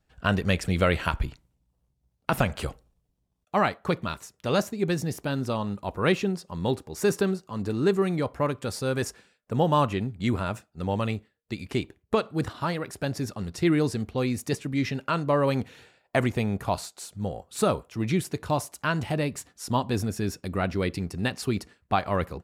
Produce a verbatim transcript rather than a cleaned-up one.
and it makes me very happy. I thank you. All right, quick maths. The less that your business spends on operations, on multiple systems, on delivering your product or service, the more margin you have, the more money that you keep. But with higher expenses on materials, employees, distribution, and borrowing, everything costs more. So, to reduce the costs and headaches, smart businesses are graduating to NetSuite by Oracle.